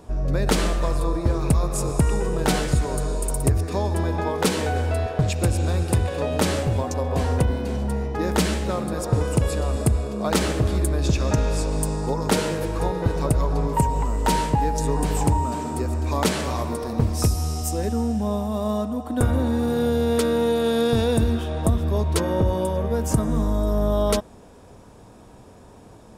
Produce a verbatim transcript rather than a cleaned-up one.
Մեր ապազորյա հացը տուր մեր այսօր և թող մեր վարքերը, ինչպես մենք ենք թողում մեր վարտաբաններին, և մի տար մեզ փորձության, այլ ընկիր մեզ չարից, որովհետև քոնն է թագավորությունը և զորությունը և փառքը հավիտենից։ Ծերում անուկներ աղ կոտորվեցան